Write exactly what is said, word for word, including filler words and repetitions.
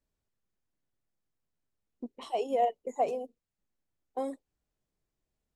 دي حقيقة، دي حقيقة. اه.